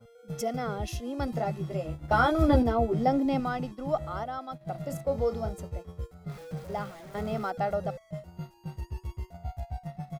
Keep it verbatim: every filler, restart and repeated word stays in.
ಜನ ಶ್ರೀಮಂತರಾಗಿದ್ರೆ ಕಾನೂನನ್ನ ಉಲ್ಲಂಘನೆ ಮಾಡಿದ್ರೂ ಆರಾಮಾಗಿ ತಪ್ಪಿಸ್ಕೋಬಹುದು ಅನ್ಸುತ್ತೆ. ಎಲ್ಲ ಹಣನೇ ಮಾತಾಡೋದಪ್ಪ.